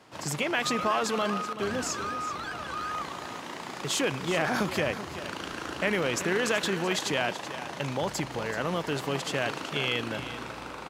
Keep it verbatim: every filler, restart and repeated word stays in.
Does the game actually pause when I'm doing this? It shouldn't, yeah, okay. Anyways, there is actually voice chat and multiplayer. I don't know if there's voice chat in